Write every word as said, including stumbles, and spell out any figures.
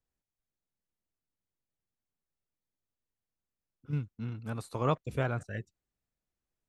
امم امم انا استغربت فعلا ساعتها.